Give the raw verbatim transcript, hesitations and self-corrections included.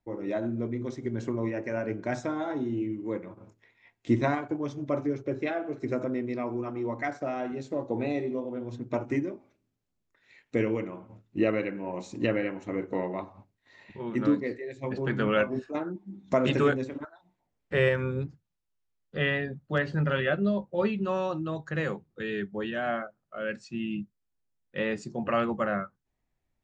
Bueno, ya el domingo sí que me suelo ya quedar en casa y bueno, quizá como es un partido especial, pues quizá también viene algún amigo a casa y eso, a comer y luego vemos el partido. Pero bueno, ya veremos, ya veremos a ver cómo va. Uh, ¿Y no, tú qué? es ¿Tienes algún, espectacular. algún plan para ¿Y este tú? fin de semana? Em, eh, pues en realidad no, hoy no, no creo. Eh, voy a, a ver si, eh, si compro algo para,